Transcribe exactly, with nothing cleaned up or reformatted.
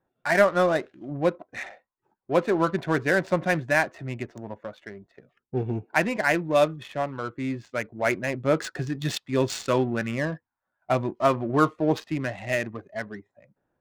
I don't know, like, what what's it working towards there? And sometimes that, to me, gets a little frustrating, too. Mm-hmm. I think I love Sean Murphy's, like, White Knight books because it just feels so linear of, of we're full steam ahead with everything.